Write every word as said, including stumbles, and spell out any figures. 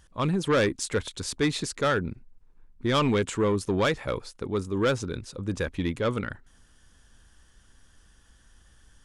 On his right stretched a spacious garden, beyond which rose the White House that was the residence of the Deputy Governor.